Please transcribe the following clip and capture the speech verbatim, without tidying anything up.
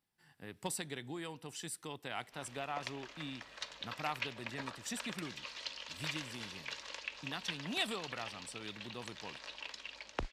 posegregują to wszystko, te akta z garażu i naprawdę będziemy tych wszystkich ludzi widzieć w więzieniu. Inaczej nie wyobrażam sobie odbudowy Polski.